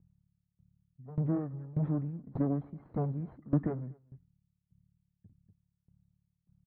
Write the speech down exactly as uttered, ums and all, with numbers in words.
vingt-deux avenue Montjoly, zéro six, cent dix, Le Cannet